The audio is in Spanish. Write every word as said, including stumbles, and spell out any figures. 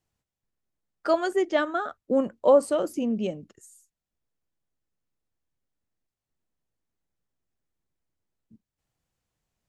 ¿Cómo se llama un oso sin dientes?